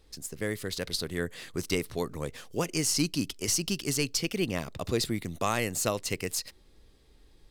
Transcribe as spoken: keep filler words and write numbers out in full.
Since the very first episode here with Dave Portnoy. What is SeatGeek? SeatGeek is a ticketing app, a place where you can buy and sell tickets